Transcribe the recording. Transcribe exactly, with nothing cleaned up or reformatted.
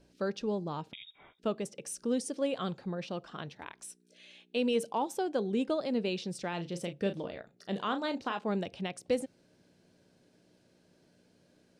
virtual law firm focused exclusively on commercial contracts. Amy is also the legal innovation strategist at Good Lawyer, an online platform that connects business